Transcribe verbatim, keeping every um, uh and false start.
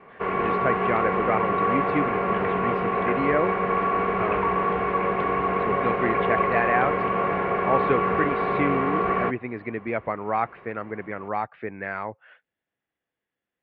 Just type John Eppergano into YouTube, and it's the most recent video. Um, so feel free to check that out. Also, pretty soon, everything is going to be up on Rockfin. I'm going to be on Rockfin now.